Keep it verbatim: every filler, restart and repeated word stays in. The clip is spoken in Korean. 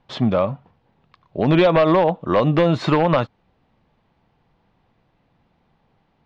좋습니다. 오늘이야말로 런던스러운 아침.